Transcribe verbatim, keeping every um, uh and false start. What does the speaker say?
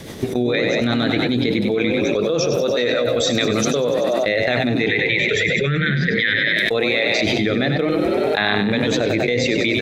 που έτσι να αναδεικνύει και την πόλη του φωτός, οπότε όπως είναι γνωστό θα έχουμε τη ρεκή στο Σιτζουάνα σε μια πορεία έξι χιλιόμετρων με τους αθλητές οι οποίοι